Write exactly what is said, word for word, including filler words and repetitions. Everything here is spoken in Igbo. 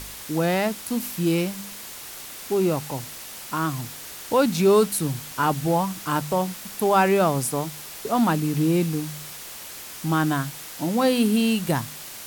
wee tụfie ụyọkọ ahụ. O ji otu abụọ atọ tụgharịa ọzọ, ọ maliri elu mana o nweghị ihe ị ga